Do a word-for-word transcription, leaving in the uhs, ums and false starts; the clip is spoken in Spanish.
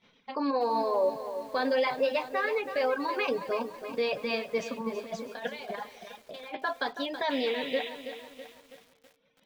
como cuando la, ella estaba en el peor momento de, de, de, su, de su carrera, era el papá quien también